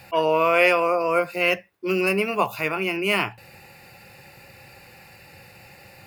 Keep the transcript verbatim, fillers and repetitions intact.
โอ๊ย โอ๊ย โอ๊ย เพชร มึงแล้วนี่มึงบอกใครบ้างยังเนี่ย?